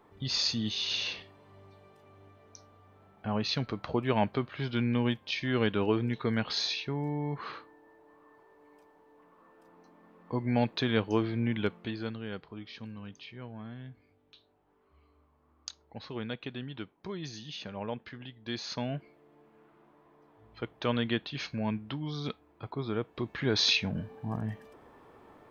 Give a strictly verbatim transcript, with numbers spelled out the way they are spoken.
ici. Alors ici on peut produire un peu plus de nourriture et de revenus commerciaux. Augmenter les revenus de la paysannerie et la production de nourriture, ouais. Construire une académie de poésie. Alors l'ordre public descend. Facteur négatif moins douze à cause de la population. Ouais.